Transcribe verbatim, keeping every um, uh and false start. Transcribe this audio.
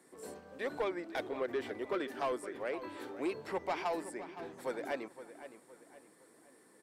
Do you call it accommodation? You call it housing, right? We need proper housing for the animal.